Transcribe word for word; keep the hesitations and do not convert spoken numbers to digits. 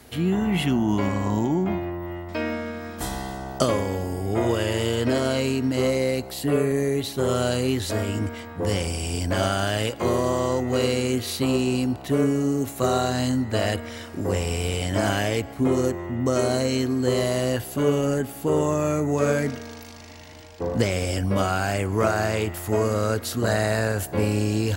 usual. Oh, when I'm exercising, then I always seem to find that when I put my left foot forward, then my right foot's left behind.